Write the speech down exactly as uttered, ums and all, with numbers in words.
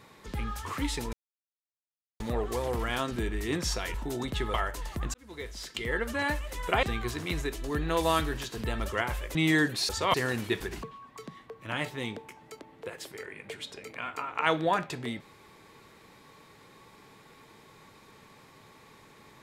increasingly more well-rounded insight who each of us are. And some people get scared of that, but I think because it means that we're no longer just a demographic. Neared serendipity. And I think that's very interesting. I, I want to be